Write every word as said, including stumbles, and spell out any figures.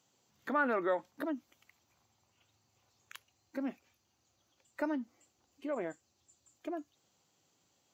Come on, little girl. Come on. Come here. Come on. Get over here. Come on.